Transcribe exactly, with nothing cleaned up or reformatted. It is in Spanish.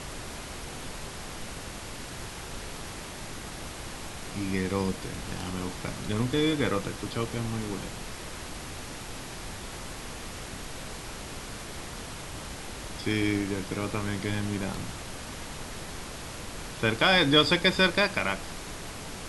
Higuerote, déjame buscar. Yo nunca he ido a Higuerote, he escuchado que es muy bueno. Sí, yo creo también que es en Miranda. Cerca de, yo sé que es cerca de Caracas.